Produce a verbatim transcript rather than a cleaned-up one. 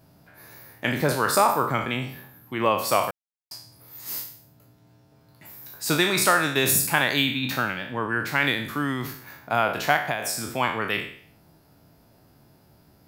And because we're a software company, we love software. So then we started this kind of A B tournament where we were trying to improve uh, the trackpads to the point where they